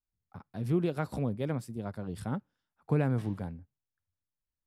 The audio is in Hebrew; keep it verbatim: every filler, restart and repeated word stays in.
הביאו לי רק חומרי גלם, עשיתי רק עריכה, הכל היה מבולגן.